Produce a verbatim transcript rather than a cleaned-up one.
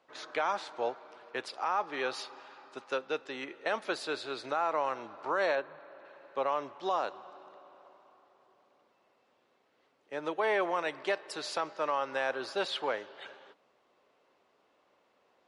gospel, it's obvious that the, that the emphasis is not on bread, but on blood. And the way I want to get to something on that is this way.